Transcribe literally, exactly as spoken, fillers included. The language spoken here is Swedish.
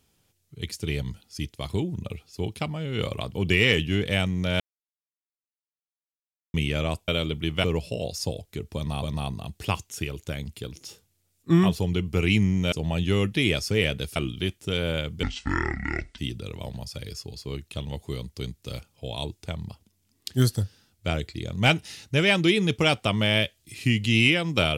extremsituationer. Så kan man ju göra. Och det är ju en eh, mer att eller blir värre att ha saker på en, en annan plats helt enkelt. Mm. Alltså om det brinner, om man gör det så är det väldigt eh, besvärliga tider, va, om man säger så. Så kan det vara skönt att inte ha allt hemma. Just det. Verkligen. Men när vi ändå är inne på detta med hygien där,